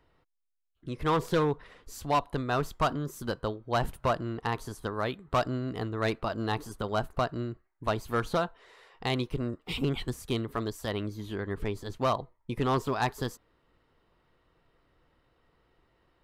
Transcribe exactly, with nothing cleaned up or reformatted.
You can also swap the mouse buttons so that the left button acts as the right button and the right button acts as the left button, vice versa. And you can change the skin from the settings user interface as well. You can also access